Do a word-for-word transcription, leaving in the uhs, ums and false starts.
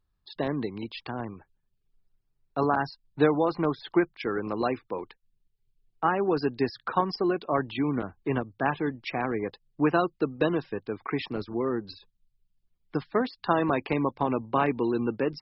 standing each time. Alas, there was no scripture in the lifeboat. I was a disconsolate Arjuna in a battered chariot, without the benefit of Krishna's words. The first time I came upon a Bible in the bedside